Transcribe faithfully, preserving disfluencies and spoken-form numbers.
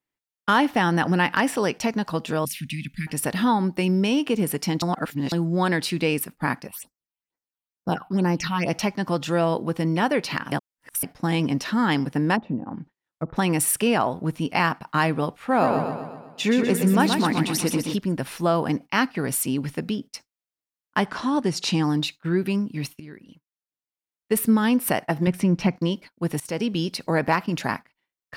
I found that when I isolate technical drills for Drew to practice at home, they may get his attention or finish only one or two days of practice. But when I tie a technical drill with another task, like playing in time with a metronome or playing a scale with the app iReal Pro, Drew, Drew is, is much, much more interested in keeping the flow and accuracy with the beat. I call this challenge grooving your theory. This mindset of mixing technique with a steady beat or a backing track